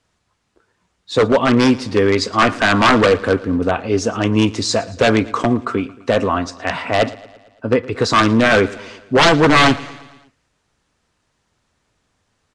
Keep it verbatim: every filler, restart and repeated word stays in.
So what I need to do is, I found my way of coping with that is that I need to set very concrete deadlines ahead of it, because I know if, why would I